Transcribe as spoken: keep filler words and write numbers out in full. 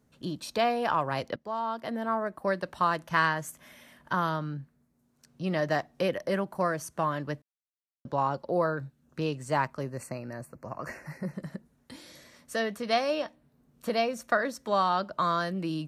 Each day I'll write the blog and then I'll record the podcast. Um, you know, that it, it'll correspond with the blog or be exactly the same as the blog. So today, today's first blog on the